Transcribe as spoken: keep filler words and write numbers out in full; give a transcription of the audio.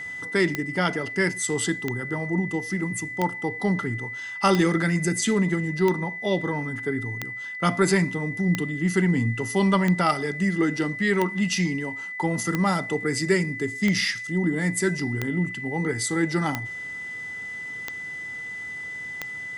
sportelli dedicati al terzo settore. Abbiamo voluto offrire un supporto concreto alle organizzazioni che ogni giorno operano nel territorio. Rappresentano un punto di riferimento fondamentale, a dirlo è Giampiero Licinio, confermato presidente F I S C Friuli Venezia Giulia nell'ultimo congresso regionale.